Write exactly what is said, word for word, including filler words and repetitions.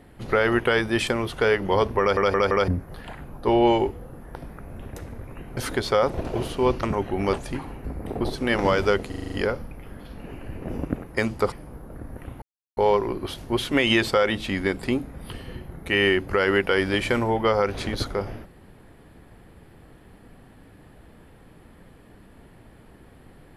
privatisation उसका एक बहुत बड़ा बड़ा बड़ा बड़ा तो इसके साथ उस वक्त हुकूमत थी, उसने वायदा किया इंतख और उस, उसमें ये सारी चीज़ें थीं कि प्राइवेटाइजेशन होगा हर चीज़ का,